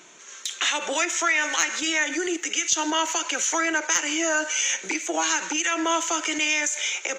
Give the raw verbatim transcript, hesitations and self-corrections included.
her boyfriend like, yeah, you need to get your motherfucking friend up out of here before I beat her motherfucking ass and